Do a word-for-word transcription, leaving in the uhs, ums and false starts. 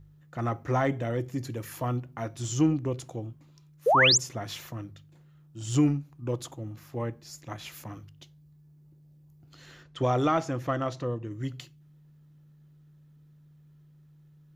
can apply directly to the fund at zoom.com forward slash fund. Zoom.com forward slash fund. To our last and final story of the week.